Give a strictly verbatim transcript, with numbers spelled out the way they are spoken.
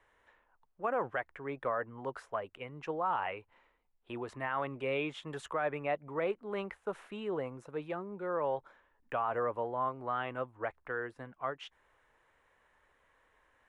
what a rectory garden looks like in July, he was now engaged in describing at great length the feelings of a young girl, daughter of a long line of rectors and arch...